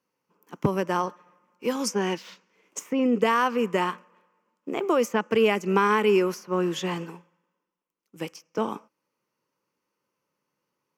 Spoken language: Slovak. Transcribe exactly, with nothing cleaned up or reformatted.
A povedal: Jozef, syn Dávida, neboj sa prijať Máriu, svoju ženu. Veď to